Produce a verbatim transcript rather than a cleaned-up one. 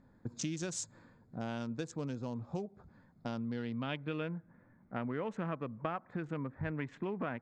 with Jesus. And this one is on hope and Mary Magdalene. And we also have a baptism of Henry Slovak